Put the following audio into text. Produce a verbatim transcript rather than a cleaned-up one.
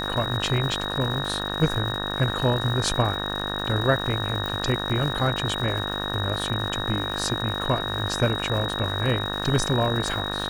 Cotton changed clothes with him and called in the spy, directing him to take the unconscious man, who now seemed to be Sidney Cotton instead of Charles Darnay, to Mister Lowry's house.